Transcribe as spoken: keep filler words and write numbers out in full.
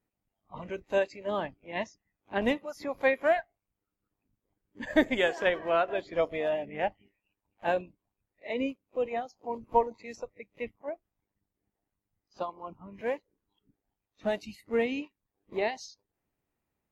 one hundred thirty-nine, yes. And then what's your favourite? Yeah, same one. That should not be earlier. Um, anybody else want to volunteer something different? Psalm one hundred? twenty-three? Yes.